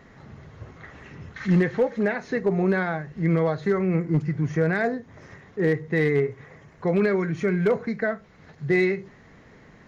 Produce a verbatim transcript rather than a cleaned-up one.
INEFOP nace como una innovación institucional, este, como una evolución lógica de